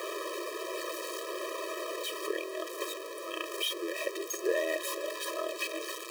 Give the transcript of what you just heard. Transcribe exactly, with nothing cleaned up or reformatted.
Let's bring up this map. So we're headed there first, aren't we?